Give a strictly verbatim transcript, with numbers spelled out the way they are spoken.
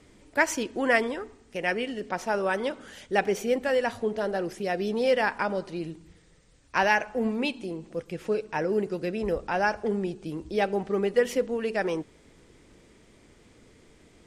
Casi un año, que en abril del pasado año la presidenta de la Junta de Andalucía viniera a Motril a dar un mitin, porque fue a lo único que vino, a dar un mitin y a comprometerse públicamente